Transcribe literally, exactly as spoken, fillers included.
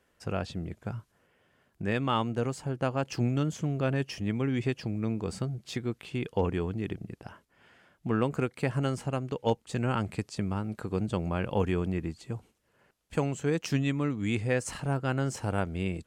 것을 아십니까? 내 마음대로 살다가 죽는 순간에 주님을 위해 죽는 것은 지극히 어려운 일입니다. 물론 그렇게 하는 사람도 없지는 않겠지만 그건 정말 어려운 일이지요. 평소에 주님을 위해 살아가는 사람이